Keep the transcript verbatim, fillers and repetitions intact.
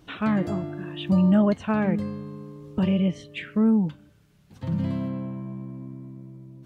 Hard, oh gosh, we know it's hard, but it is true.